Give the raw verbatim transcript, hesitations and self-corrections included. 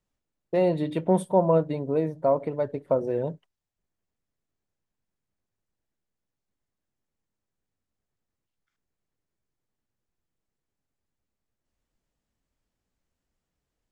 Entendi. Tipo uns comandos em inglês e tal que ele vai ter que fazer, né?